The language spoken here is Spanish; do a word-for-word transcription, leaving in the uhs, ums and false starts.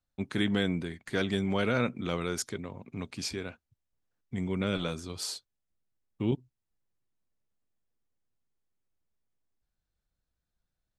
un crimen de que alguien muera, la verdad es que no, no quisiera ninguna de las dos. ¿Tú?